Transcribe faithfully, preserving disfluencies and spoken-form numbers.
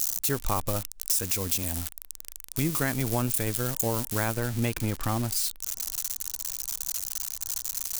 "Dear Papa," said Georgiana, "will you grant me one favor, or rather, make me a promise?"